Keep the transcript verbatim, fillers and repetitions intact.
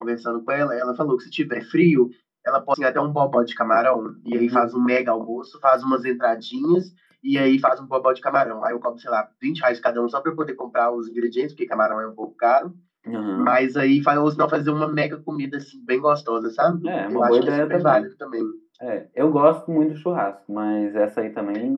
conversando com ela, ela falou que se tiver frio, ela pode até um bobó de camarão, e aí faz um mega almoço, faz umas entradinhas, e aí faz um bobó de camarão. Aí eu cobro, sei lá, vinte reais cada um, só pra eu poder comprar os ingredientes, porque camarão é um pouco caro. Uhum. Mas aí, ou senão fazer uma mega comida, assim, bem gostosa, sabe? É, uma eu boa acho ideia que é super válido também. É, eu gosto muito do churrasco, mas essa aí também